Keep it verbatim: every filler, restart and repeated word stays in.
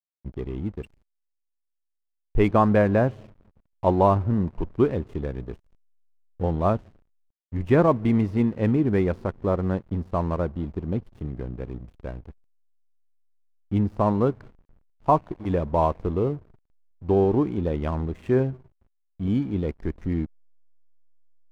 gereğidir. Peygamberler Allah'ın kutlu elçileridir. Onlar, Yüce Rabbimizin emir ve yasaklarını insanlara bildirmek için gönderilmişlerdir. İnsanlık, hak ile batılı, doğru ile yanlışı, iyi ile kötüyü